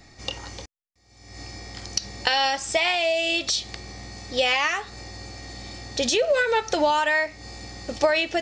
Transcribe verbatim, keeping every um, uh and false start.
Uh, Sage? Yeah? Did you warm up the water before you put